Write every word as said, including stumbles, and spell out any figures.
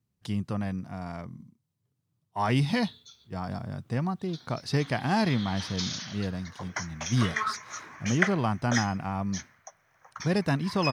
mielenkiintoinen ää, aihe ja, ja, ja tematiikka sekä äärimmäisen mielenkiintoinen vieras. Ja me jutellaan tänään, ää, vedetään isolla